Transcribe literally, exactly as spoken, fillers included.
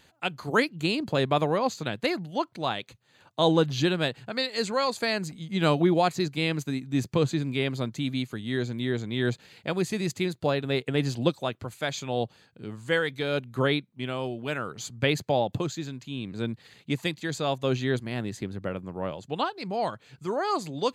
a great gameplay by the Royals tonight. They looked like a legitimate... I mean, as Royals fans, you know, we watch these games, the, these postseason games on T V for years and years and years, and we see these teams played, and they and they just look like professional, very good, great, you know, winners, baseball, postseason teams. And you think to yourself those years, man, these teams are better than the Royals. Well, not anymore. The Royals look